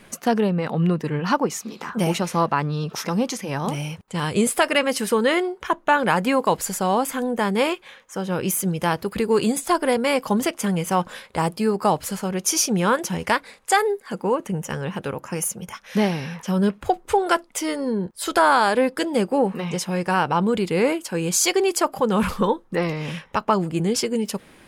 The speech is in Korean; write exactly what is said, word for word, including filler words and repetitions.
인스타그램에 업로드를 하고 있습니다. 네. 오셔서 많이 구경해주세요. 네. 자, 인스타그램의 주소는 팟빵 라디오가 없어서 상단에 써져 있습니다. 또 그리고 인스타그램의 검색창에서 라디오가 없어서를 치시면 저희가 짠! 하고 등장을 하도록 하겠습니다. 네. 자, 오늘 폭풍 같은 수다를 끝내고 네. 이제 저희가 마무리를 저희의 시그니처 코너로 네. 빡빡 우기는 시그니처